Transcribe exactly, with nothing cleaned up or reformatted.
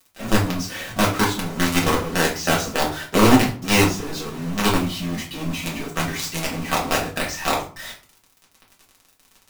everyone's uh, personal review are very accessible. But what it is is a really huge game changer of understanding how light affects health.